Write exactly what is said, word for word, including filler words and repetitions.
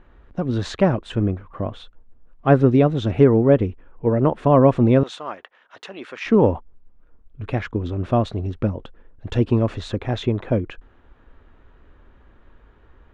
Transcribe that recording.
That was a scout swimming across. Either the others are here already, or are not far off on the other side. I tell you for sure. Lukashka was unfastening his belt and taking off his Circassian coat.